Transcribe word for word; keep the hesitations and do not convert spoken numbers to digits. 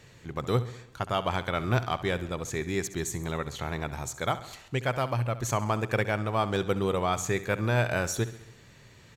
පිළිබඳව කතා බහ කරන්න අපි අද දවසේදී S B S සිංහල වැඩසටහනෙන් අදහස් කරා. මේ කතා බහට අපි සම්බන්ධ කරගන්නවා මෙල්බන් නුවර වාසය කරන